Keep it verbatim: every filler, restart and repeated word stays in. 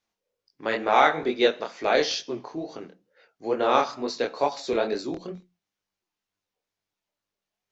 Mein Magen begehrt nach Fleisch und Kuchen, wonach muss der Koch so lange suchen?